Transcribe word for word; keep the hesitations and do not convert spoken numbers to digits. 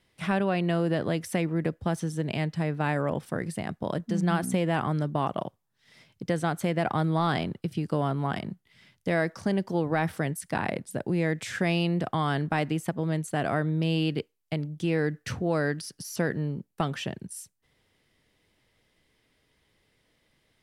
how do I know that like Cyruta Plus is an antiviral, for example? It does mm-hmm. not say that on the bottle. It does not say that online if you go online. There are clinical reference guides that we are trained on by these supplements that are made and geared towards certain functions.